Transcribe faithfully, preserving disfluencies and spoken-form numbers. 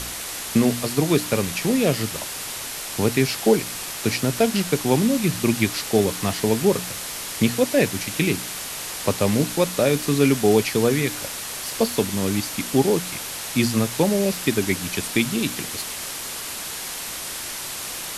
Ну, а с другой стороны, чего я ожидал? В этой школе, точно так же, как во многих других школах нашего города, не хватает учителей. Потому хватаются за любого человека, способного вести уроки и знакомого с педагогической деятельностью.